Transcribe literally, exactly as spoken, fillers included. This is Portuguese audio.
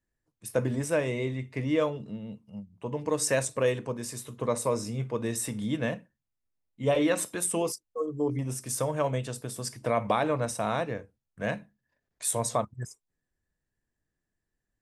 estabiliza ele, cria um, um- um- todo um processo para ele poder se estruturar sozinho e poder seguir, né? E aí as pessoas que estão envolvidas, que são realmente as pessoas que trabalham nessa área, né? Que são as famílias.